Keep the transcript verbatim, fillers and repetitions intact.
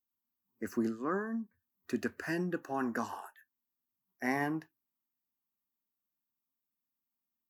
if we learn to depend upon God and